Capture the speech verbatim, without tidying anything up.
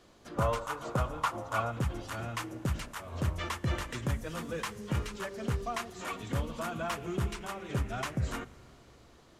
Bosses coming from time to time. Uh-huh. He's making a list, checking the files. He's gonna find out who's naughty and nice.